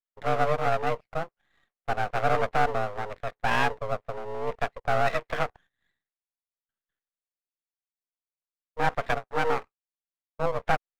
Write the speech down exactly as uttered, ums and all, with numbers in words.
entró el gobierno de Nixon para saber dónde estaban los manifestantes, los comunistas y todo esto. No, pues hermano, un gustazo.